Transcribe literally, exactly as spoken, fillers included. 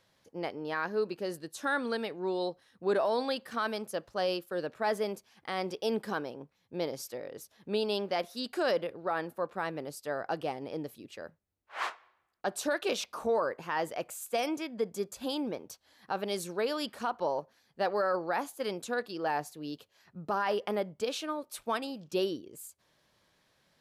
Netanyahu, because the term limit rule would only come into play for the present and incoming ministers, meaning that he could run for prime minister again in the future. A Turkish court has extended the detainment of an Israeli couple that were arrested in Turkey last week by an additional twenty days.